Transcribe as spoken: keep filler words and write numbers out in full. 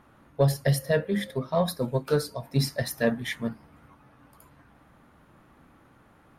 was established to house the workers of this establishment.